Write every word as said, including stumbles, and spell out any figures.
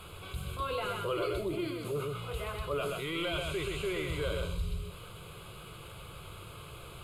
Hola. Hola. Uy. Hola. Hola. Las estrellas.